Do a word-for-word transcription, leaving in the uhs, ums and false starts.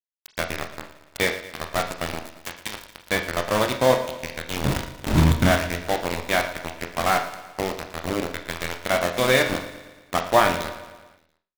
capito? Per quando fanno sempre la prova di porto, il casino mostrare che il popolo lo piace con che palazzo, cosa, fa quello che prende l'entrata al governo, ma quando